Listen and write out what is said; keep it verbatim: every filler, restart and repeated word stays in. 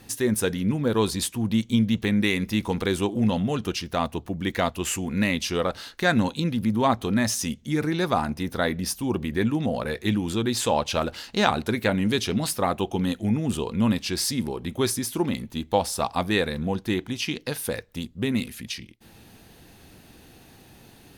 l'esistenza di numerosi studi indipendenti, compreso uno molto citato pubblicato su Nature, che hanno individuato nessi irrilevanti tra i disturbi dell'umore e l'uso dei social, e altri che hanno invece mostrato come un uso non eccessivo di questi strumenti possa avere molteplici effetti benefici.